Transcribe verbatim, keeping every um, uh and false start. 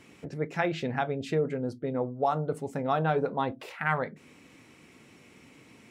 Sanctification, having children, has been a wonderful thing. I know that my character